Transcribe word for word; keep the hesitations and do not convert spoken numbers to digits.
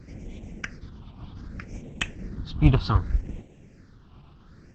Speed of sound.